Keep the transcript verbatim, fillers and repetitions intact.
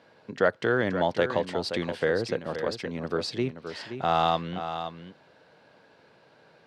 Director in Director Multicultural in Student Affairs at Northwestern University. University. Um, um,